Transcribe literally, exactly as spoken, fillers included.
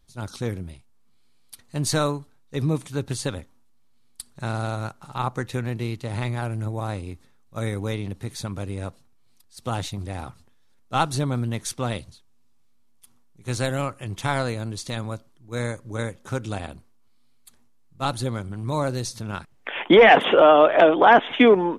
It's not clear to me. And so they've moved to the Pacific. Uh, opportunity to hang out in Hawaii while you're waiting to pick somebody up splashing down. Bob Zimmerman explains, because I don't entirely understand what where where it could land. Bob Zimmerman, more of this tonight. Yes, uh, last few